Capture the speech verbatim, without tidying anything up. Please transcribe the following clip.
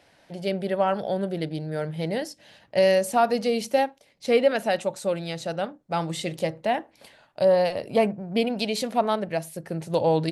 Diyeceğim biri var mı onu bile bilmiyorum henüz. Eee, sadece işte şeyde mesela çok sorun yaşadım ben bu şirkette. Eee, ya benim girişim falan da biraz sıkıntılı oldu.